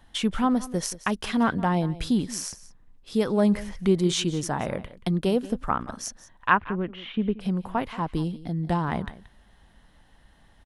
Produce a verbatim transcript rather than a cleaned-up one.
She promised this, I cannot die in peace. He at length did as she desired, and gave the promise, after which she became quite happy and died.